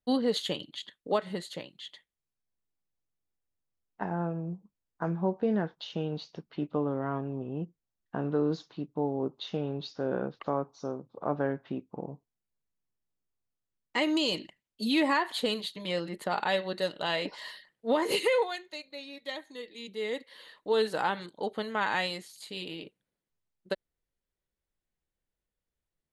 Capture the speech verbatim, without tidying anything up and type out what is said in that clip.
Who has changed? What has changed? Um, I'm hoping I've changed the people around me, and those people will change the thoughts of other people. I mean, you have changed me a little, I wouldn't lie. One one thing that you definitely did was um open my eyes to